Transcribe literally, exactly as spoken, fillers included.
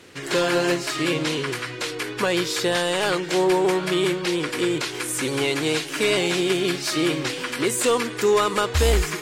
chini maisha yangu mimi, sinyenyekei chini, nisio mtu wa mapenzi.